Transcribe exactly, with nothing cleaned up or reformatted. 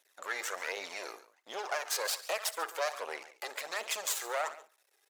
Degree from A U. You'll access expert faculty and connections throughout